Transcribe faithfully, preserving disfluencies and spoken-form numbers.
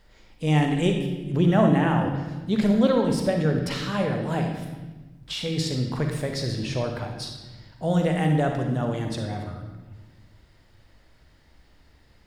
And it, we know now, you can literally spend your entire life chasing quick fixes and shortcuts, only to end up with no answer ever.